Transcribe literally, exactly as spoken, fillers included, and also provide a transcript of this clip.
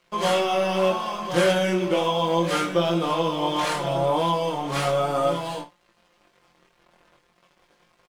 هنگام بلا